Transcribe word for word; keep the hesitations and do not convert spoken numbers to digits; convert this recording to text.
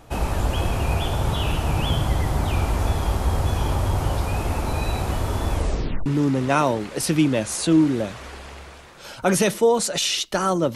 Nú na ngáil is a bhí me súla. Agus é fós a stála